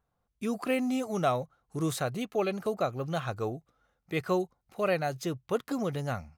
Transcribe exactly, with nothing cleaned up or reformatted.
इउक्रेननि उनाव रुसआदि पलेन्डखौ गाग्लोबनो हागौ, बेखौ फरायना जोबोद गोमोदों आं!